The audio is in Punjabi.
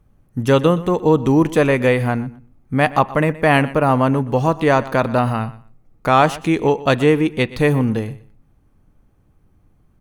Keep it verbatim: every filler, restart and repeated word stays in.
ਜਦੋਂ ਤੋਂ ਉਹ ਦੂਰ ਚਲੇ ਗਏ ਹਨ, ਮੈਂ ਆਪਣੇ ਭੈਣ ਭਰਾਵਾਂ ਨੂੰ ਬਹੁਤ ਯਾਦ ਕਰਦਾ ਹਾਂ। ਕਾਸ਼ ਕਿ ਉਹ ਅਜੇ ਵੀ ਇੱਥੇ ਹੁੰਦੇ।